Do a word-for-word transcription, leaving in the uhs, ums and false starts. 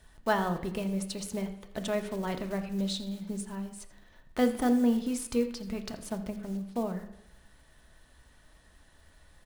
"Well," began Mister Smith, a joyful light of recognition in his eyes. Then suddenly he stooped and picked up something from the floor.